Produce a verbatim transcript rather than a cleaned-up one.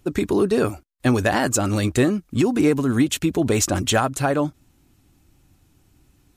the people who do. And with ads on LinkedIn, you'll be able to reach people based on job title,